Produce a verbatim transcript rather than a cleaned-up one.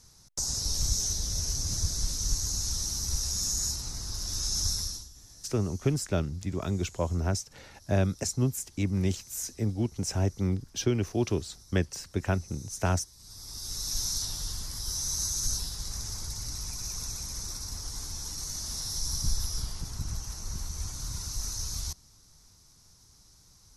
Und Künstlern, die du angesprochen hast, ähm, es nutzt eben nichts, in guten Zeiten schöne Fotos mit bekannten Stars.